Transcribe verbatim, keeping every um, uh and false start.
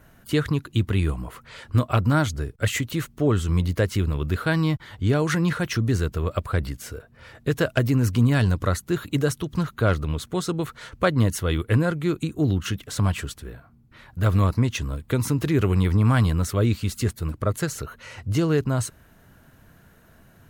техник и приемов. Но однажды, ощутив пользу медитативного дыхания, я уже не хочу без этого обходиться. Это один из гениально простых и доступных каждому способов поднять свою энергию и улучшить самочувствие. Давно отмечено, концентрирование внимания на своих естественных процессах делает нас